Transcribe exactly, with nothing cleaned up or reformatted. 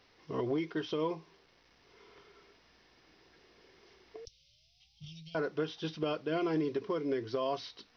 or a week or so. Got it just about done. I need to put an exhaust